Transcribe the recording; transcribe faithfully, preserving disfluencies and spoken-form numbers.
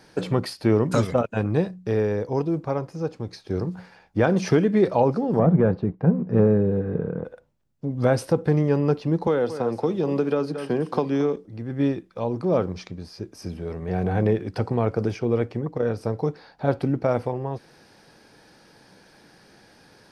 açmak istiyorum Tabii. müsaadenle. Ee, orada bir parantez açmak istiyorum. Yani şöyle bir algı mı var gerçekten? Ee, Verstappen'in yanına kimi koyarsan koy yanında birazcık sönük kalıyor gibi bir algı varmış gibi se- seziyorum. Yani hani takım arkadaşı olarak kimi koyarsan koy her türlü performans